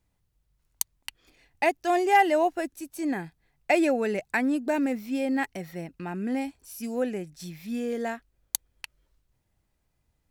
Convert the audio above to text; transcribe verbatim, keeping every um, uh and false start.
Etɔ̃lia le woƒe titina eye wòle anyigbame vie na eve mamlɛ siwo le dzi vie la.